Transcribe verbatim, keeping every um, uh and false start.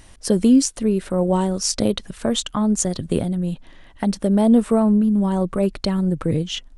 So these three for a while stayed the first onset of the enemy, and the men of Rome meanwhile brake down the bridge,